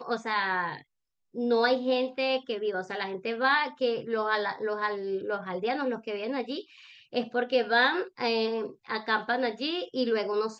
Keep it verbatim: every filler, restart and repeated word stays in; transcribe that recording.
O sea, no hay gente que viva, o sea, la gente va, que los, ala- los, al- los aldeanos, los que viven allí, es porque van, eh, acampan allí y luego no